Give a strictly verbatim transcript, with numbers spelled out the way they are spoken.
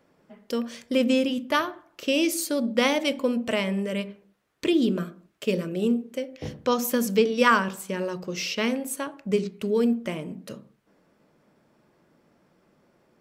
le verità che esso deve comprendere prima che la mente possa svegliarsi alla coscienza del tuo intento.